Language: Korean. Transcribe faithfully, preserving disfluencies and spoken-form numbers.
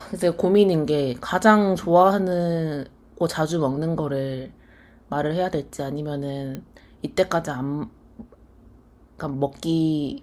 그래서 고민인 게 가장 좋아하는 거 자주 먹는 거를 말을 해야 될지 아니면은 이때까지 안 그러니까 먹기